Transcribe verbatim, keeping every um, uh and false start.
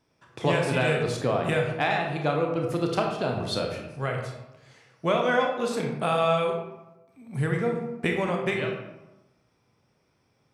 plucked yes, it out did. of the sky. Yeah. And he got open for the touchdown reception. Right. Well, Merrill, listen, uh, here we go. Big one, big yep.